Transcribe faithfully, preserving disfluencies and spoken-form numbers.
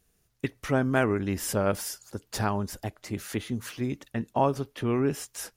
It primarily serves the town's active fishing fleet and also tourists